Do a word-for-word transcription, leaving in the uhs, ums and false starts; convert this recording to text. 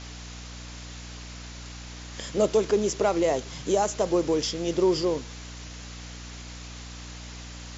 Но только не исправляй, я с тобой больше не дружу.